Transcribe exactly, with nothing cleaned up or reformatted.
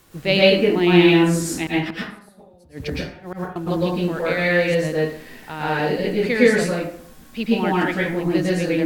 vacant lands and households. They're driving around looking for areas that uh, it appears like people aren't frequently visiting.